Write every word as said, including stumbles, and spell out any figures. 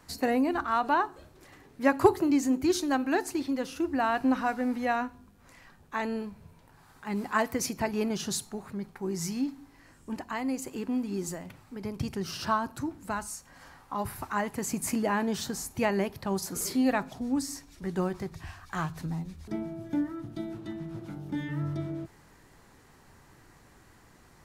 strengen, aber wir guckten diesen Tisch und dann plötzlich in der Schublade haben wir ein, ein altes italienisches Buch mit Poesie und eine ist eben diese mit dem Titel Chatu, was auf altes sizilianisches Dialekt aus Syrakus bedeutet atmen.